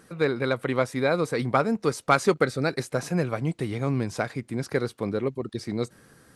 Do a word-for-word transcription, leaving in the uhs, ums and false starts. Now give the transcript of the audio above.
de de la privacidad, o sea, invaden tu espacio personal. Estás en el baño y te llega un mensaje y tienes que responderlo porque si no